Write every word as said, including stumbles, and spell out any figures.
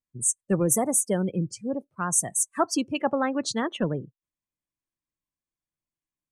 The Rosetta Stone intuitive process helps you pick up a language naturally.